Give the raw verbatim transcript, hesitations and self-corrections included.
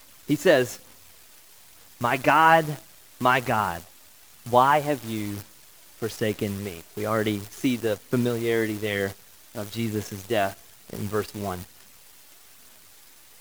He says, "My God, my God, why have you forsaken me?" We already see the familiarity there of Jesus' death in verse one.